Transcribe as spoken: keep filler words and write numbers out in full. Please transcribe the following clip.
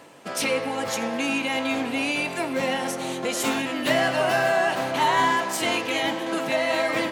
Take what you need and you leave the rest. They should have never have taken the very